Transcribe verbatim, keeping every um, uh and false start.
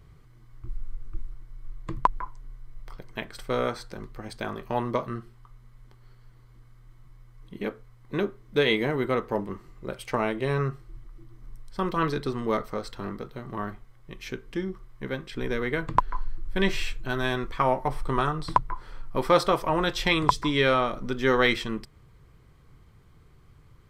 Click next first, then press down the on button. Yep, nope, there you go, we've got a problem. Let's try again. Sometimes it doesn't work first time, but don't worry, it should do eventually. There we go. Finish, and then power off commands. Oh, first off, I want to change the uh, the duration.